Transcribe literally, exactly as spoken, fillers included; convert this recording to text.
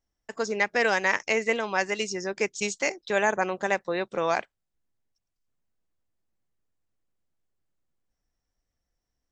La cocina peruana es de lo más delicioso que existe. Yo la verdad nunca la he podido probar.